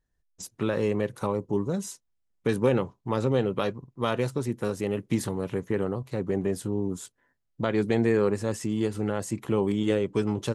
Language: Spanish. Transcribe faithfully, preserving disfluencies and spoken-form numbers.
Es pla- eh, mercado de pulgas. Pues bueno, más o menos, hay varias cositas así en el piso, me refiero, ¿no? Que ahí venden sus varios vendedores así, es una ciclovía y pues muchas